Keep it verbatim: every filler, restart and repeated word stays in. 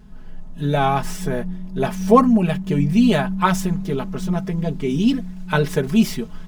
las, eh, las fórmulas que hoy día hacen que las personas tengan que ir al servicio